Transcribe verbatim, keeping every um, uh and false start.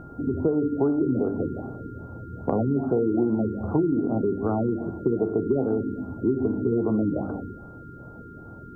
to say free and worship. But when we say we must truly enter Christ, so that together we can serve Him in God.